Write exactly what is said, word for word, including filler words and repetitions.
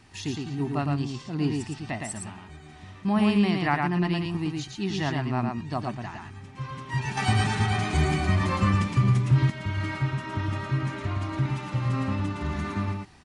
ljubavnih lirskih pesama. Moje ime je Dragana Marinković i želim vam dobar dan.